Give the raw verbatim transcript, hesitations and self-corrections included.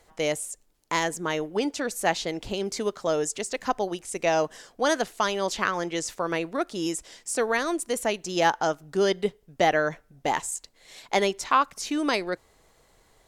this as my winter session came to a close just a couple weeks ago. One of the final challenges for my rookies surrounds this idea of good, better, best. And I talked to my rookies